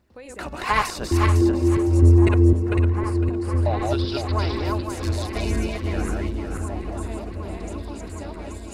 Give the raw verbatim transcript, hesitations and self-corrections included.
Capacity on the strength.